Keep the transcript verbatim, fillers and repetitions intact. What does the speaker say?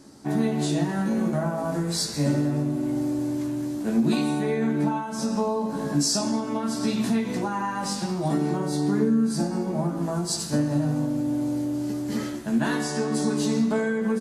pitch and broader scale than we fear possible, and someone must be picked last, and one must bruise and one must fail, and that's still switching bird with